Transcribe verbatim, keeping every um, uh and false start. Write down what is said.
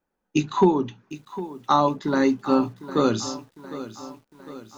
echoed out like a curse.